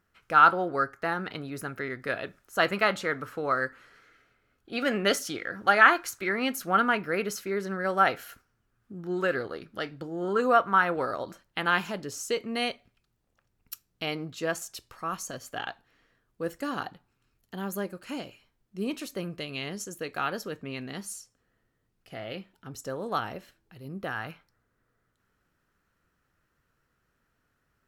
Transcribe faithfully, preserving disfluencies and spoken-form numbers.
God will work them and use them for your good. So I think I'd shared before, even this year, like I experienced one of my greatest fears in real life. Literally, like blew up my world. And I had to sit in it and just process that with God. And I was like, okay, the interesting thing is, is that God is with me in this. Okay, I'm still alive. I didn't die.